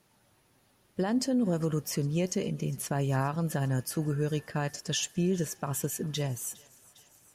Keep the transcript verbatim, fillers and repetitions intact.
Blanton revolutionierte in den zwei Jahren seiner Zugehörigkeit das Spiel des Basses im Jazz.